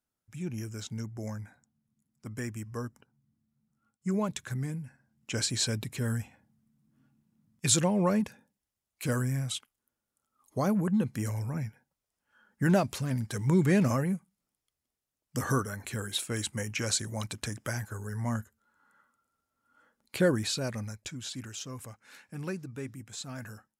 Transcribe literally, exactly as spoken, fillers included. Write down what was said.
Beauty of this newborn. The baby burped. You want to come in? Jessie said to Carrie. Is it all right? Carrie asked. Why wouldn't it be all right? You're not planning to move in, are you? The hurt on Carrie's face made Jessie want to take back her remark. Carrie sat on a two-seater sofa and laid the baby beside her,